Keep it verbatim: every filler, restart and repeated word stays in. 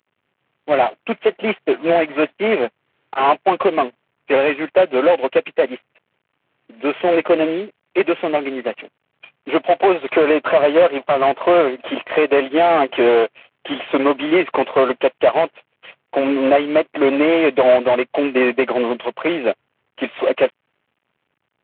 Voilà, toute cette liste non exhaustive a un point commun, c'est le résultat de l'ordre capitaliste, de son économie et de son organisation. Je propose que les travailleurs ils parlent entre eux, qu'ils créent des liens, que, qu'ils se mobilisent contre le CAC quarante, qu'on aille mettre le nez dans, dans les comptes des, des grandes entreprises, qu'ils soient, qu'elles